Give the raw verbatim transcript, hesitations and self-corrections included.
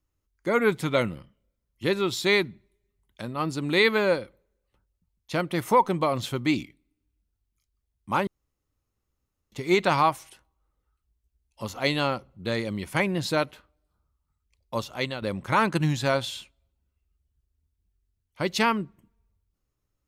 Goude te doen. Jezus zei, in unserem leven komt die volken bij ons voorbij. Manche eterhaft, als einer, der im Gefängnis zit, als einer, der im Krankenhuis is. Hij komt